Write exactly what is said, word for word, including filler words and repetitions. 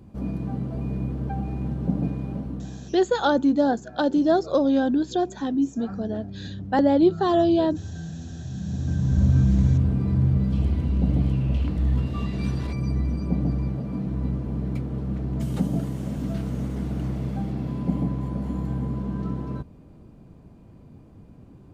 مثل آدیداس، آدیداس اقیانوس را تمیز می‌کند و در این فرآیند